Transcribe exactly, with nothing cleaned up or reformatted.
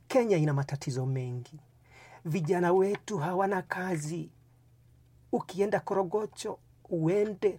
Kenya ina matatizo mengi. Vijana wetu hawana kazi. Ukienda Korogocho, uende